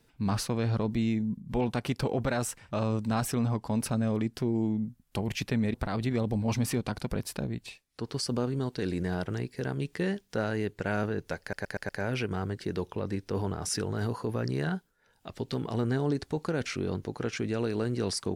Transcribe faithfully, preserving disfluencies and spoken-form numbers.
masové hroby. Bol takýto obraz násilného konca neolitu do určitej miery pravdivý, alebo môžeme si ho takto predstaviť? Toto sa bavíme o tej lineárnej keramike. Tá je práve taká, že máme tie doklady toho násilného chovania. A potom ale neolit pokračuje. On pokračuje ďalej Lendelskou